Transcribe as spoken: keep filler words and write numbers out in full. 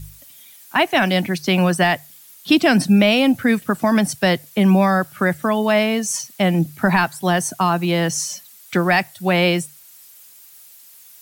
I found interesting was that ketones may improve performance, but in more peripheral ways and perhaps less obvious direct ways.